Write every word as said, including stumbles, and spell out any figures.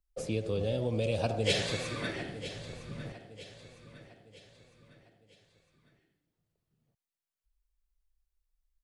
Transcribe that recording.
शख्सियत हो जाए, वो मेरे हर दिन की शख्सियत।